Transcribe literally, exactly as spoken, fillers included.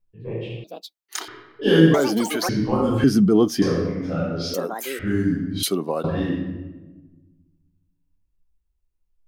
Yeah, it's an interesting point. The visibility of containers through sort of I D